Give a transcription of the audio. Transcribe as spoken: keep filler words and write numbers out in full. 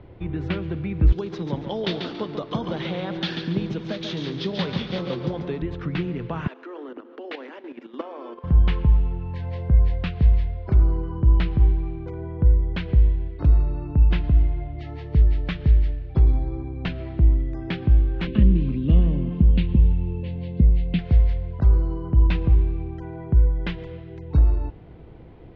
He deserves to be this way till I'm old, but the other half needs affection and joy, and the warmth that is created by a girl and a boy. I need love. I need love.